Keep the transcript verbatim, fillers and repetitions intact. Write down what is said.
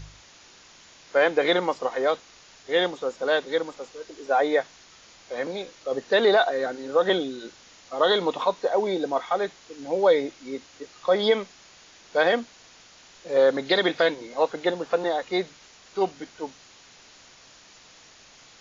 فاهم؟ ده غير المسرحيات، غير المسلسلات، غير المسلسلات الاذاعيه، فاهمني؟ فبالتالي لا يعني الراجل راجل متخطي قوي لمرحله ان هو يتقيم، فاهم؟ من الجانب الفني، هو في الجانب الفني اكيد توب التوب.